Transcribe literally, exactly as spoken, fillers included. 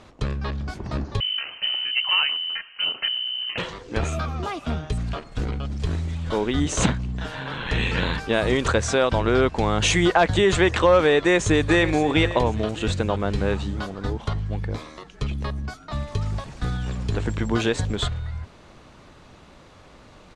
Merci. Boris. Il y a une tresseur dans le coin. Je suis hacké, je vais crever, décéder, mourir. Oh mon Dieu, c'était normal ma vie, mon amour, mon cœur. T'as fait le plus beau geste, monsieur.